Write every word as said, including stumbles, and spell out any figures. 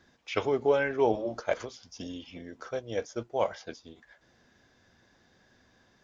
指挥官若乌凯夫斯基与科涅兹波尔斯基。